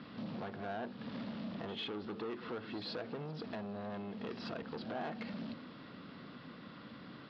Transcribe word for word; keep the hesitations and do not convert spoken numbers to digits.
like that, and it shows the date for a few seconds, and then it cycles back.